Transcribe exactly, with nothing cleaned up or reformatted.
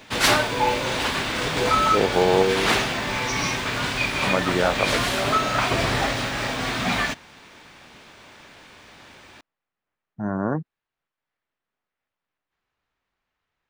ओहो समझ गया समझ गया। हम्म